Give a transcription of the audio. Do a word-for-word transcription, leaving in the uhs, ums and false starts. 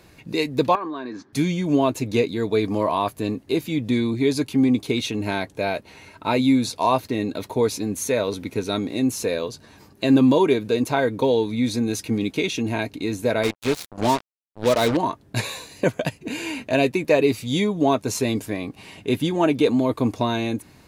The, the bottom line is, do you want to get your wave more often? If you do, here's a communication hack that I use often, of course, in sales, because I'm in sales. And the motive, the entire goal of using this communication hack is that I just want what I want. Right? And I think that if you want the same thing, if you want to get more compliant,